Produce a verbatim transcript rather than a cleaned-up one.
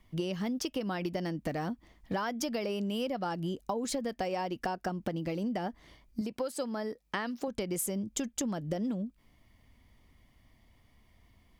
ಗೆ ಹಂಚಿಕೆ ಮಾಡಿದ ನಂತರ, ರಾಜ್ಯಗಳೇ ನೇರವಾಗಿ ಔಷಧ ತಯಾರಿಕಾ ಕಂಪನಿಗಳಿಂದ ಲಿಪೊಸೊಮಲ್ ಆಂಫೊಟೆರಿಸಿನ್ ಚುಚ್ಚುಮದ್ದನ್ನು